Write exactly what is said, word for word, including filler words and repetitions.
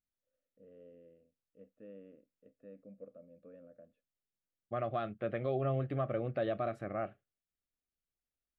eh, este, este comportamiento hoy en la cancha. Bueno, Juan, te tengo una última pregunta ya para cerrar.